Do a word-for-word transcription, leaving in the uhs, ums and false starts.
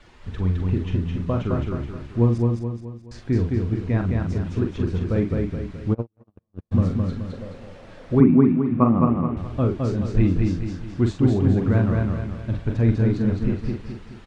Between kitchen and buttery was was was was filled with gamins and flitches of baby, well smoked. Wheat, wheat, wheat, barn, oats and peas, restored in the granary, and potatoes in a pit.